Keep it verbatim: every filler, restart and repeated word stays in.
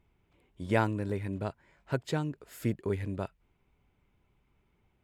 ꯌꯥꯡꯅ ꯂꯩꯍꯟꯕ, ꯍꯛꯆꯥꯡ ꯐꯤꯠ ꯑꯣꯏꯍꯟꯕ